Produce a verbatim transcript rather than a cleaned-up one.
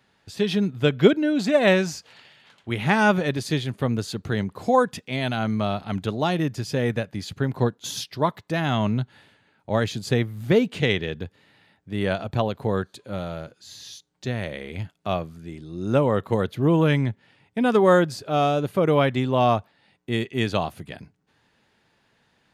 decision. The good news is we have a decision from the Supreme Court, and I'm uh, I'm delighted to say that the Supreme Court struck down, or I should say vacated, the uh, appellate court uh, stay of the lower court's ruling. In other words, uh, the photo I D law is, is off again.